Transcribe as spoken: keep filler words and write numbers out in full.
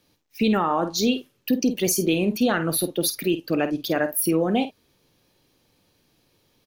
Fino a oggi tutti i presidenti hanno sottoscritto la dichiarazione